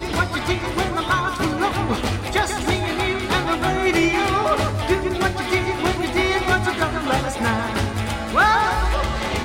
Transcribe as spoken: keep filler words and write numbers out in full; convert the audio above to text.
What you did when the lights were low, just me and you and the radio. Doing what you did when you did what's done last night. Whoa.